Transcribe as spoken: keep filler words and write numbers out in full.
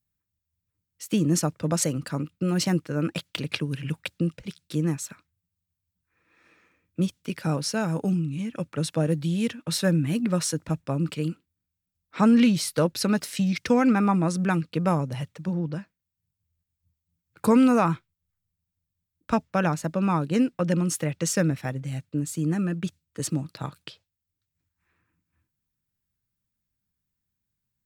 Stine satt på bassengkanten og kjente den ekle klorlukten prikke i nesa. Midt i kaoset av unger, oppblåsbare dyr og svømmeegg vasset pappa omkring. Han lyste opp som et fyrtårn med mammas blanke badehette på hodet. Kom nå da! Pappa la seg på magen og demonstrerte svømmeferdighetene sine med bitte små tak.